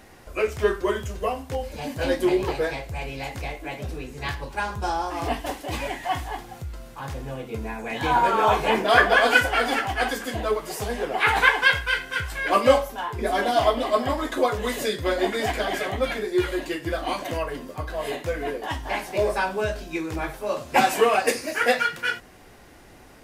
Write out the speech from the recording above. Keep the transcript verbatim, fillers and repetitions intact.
Let's get ready to rumble. Let's and get ready, let's get ready, let's get ready to eat an apple crumble. I've annoyed him now, Wendy. I've annoyed him. No, no, I just, I just, I just didn't know what to say to that. I'm not, yeah, I know, I'm, not, I'm normally quite witty, but in this case, I'm looking at you thinking, you know, I can't even, I can't even do this. That's because I'm working you with my foot. That's right.